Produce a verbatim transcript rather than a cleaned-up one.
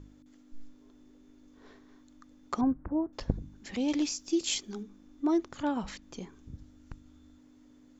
компот в реалистичном майнкрафте